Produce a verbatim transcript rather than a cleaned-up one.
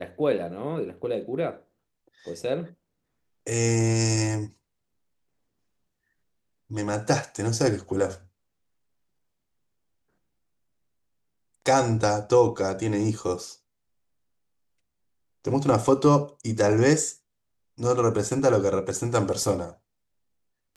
la escuela, ¿no? De la escuela de cura, ¿puede ser? Eh, me mataste, no sé qué escuela. Canta, toca, tiene hijos. Te muestro una foto y tal vez no lo representa lo que representa en persona.